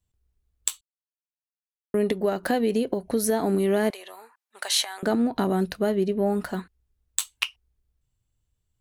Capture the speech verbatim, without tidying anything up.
Rundi gwa kabiri okuza omwirwariro nkashangamu abantu babiri bonka.